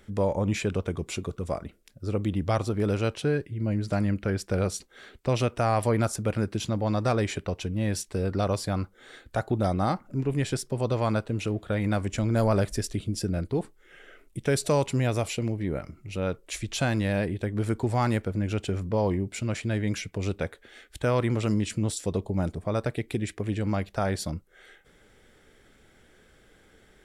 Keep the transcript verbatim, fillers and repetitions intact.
bo oni się do tego przygotowali. Zrobili bardzo wiele rzeczy i moim zdaniem to jest teraz to, że ta wojna cybernetyczna, bo ona dalej się toczy, nie jest dla Rosjan tak udana, również jest spowodowane tym, że Ukraina wyciągnęła lekcje z tych incydentów. I to jest to, o czym ja zawsze mówiłem, że ćwiczenie i tak jakby wykuwanie pewnych rzeczy w boju przynosi największy pożytek. W teorii możemy mieć mnóstwo dokumentów, ale tak jak kiedyś powiedział Mike Tyson,